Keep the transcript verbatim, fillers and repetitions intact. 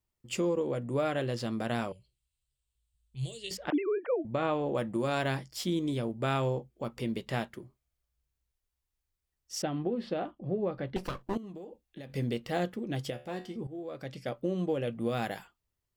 mchoro wa duara la zambarau. Moses ameweka ubao wa duara chini ya ubao wa pembe tatu. Sambusa huwa katika umbo la pembe tatu na chapati huwa katika umbo la duara.